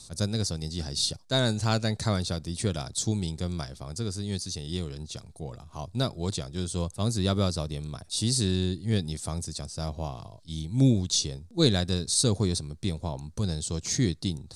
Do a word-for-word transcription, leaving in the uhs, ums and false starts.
在那个时候年纪还小，当然他但开玩笑，的确啦，出名跟买房这个是因为之前也有人讲过啦。好，那我讲就是说房子要不要早点买，其实因为你房子讲实在话、哦、以目前未来的社会有什么变化，我们不能说确定